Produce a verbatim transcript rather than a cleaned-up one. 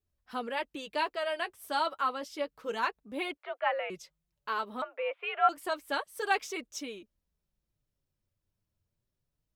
हमरा टीकाकरणक सभ आवश्यक खुराक भेटि चुकल अछि। आब हम बेसी रोगसभसँ सुरक्षित छी।